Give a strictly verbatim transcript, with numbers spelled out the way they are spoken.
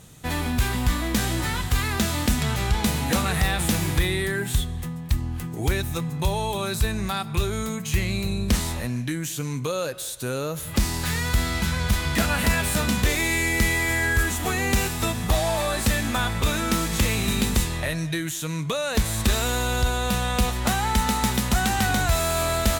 Gonna have some beers with the boys in my blue jeans and do some butt stuff. Gonna have some beers with the boys in my blue jeans and do some butt stuff. Oh, oh.